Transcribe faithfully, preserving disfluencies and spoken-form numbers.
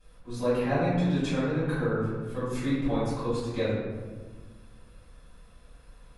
was like having to determine a curve from three points close together.